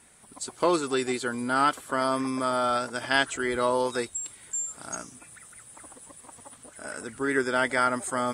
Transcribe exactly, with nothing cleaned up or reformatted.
Supposedly these are not from uh, the hatchery at all. They, um, uh, the breeder that I got them from